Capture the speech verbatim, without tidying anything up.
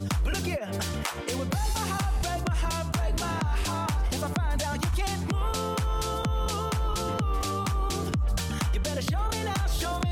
But look here, it would break my heart, break my heart, break my heart if I find out you can't move. You better show me now, show me.